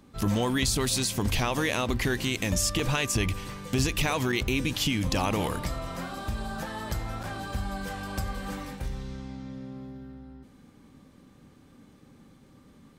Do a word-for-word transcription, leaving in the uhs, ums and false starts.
For more resources from Calvary Albuquerque and Skip Heitzig, visit calvary a b q dot org.